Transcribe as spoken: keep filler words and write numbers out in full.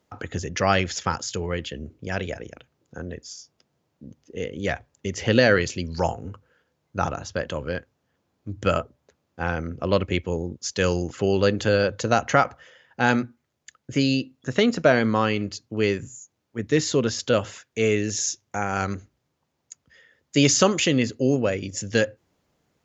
because it drives fat storage and yada yada yada. And it's it, yeah, it's hilariously wrong, that aspect of it, but um, a lot of people still fall into to that trap. Um, the the thing to bear in mind with with this sort of stuff is um, the assumption is always that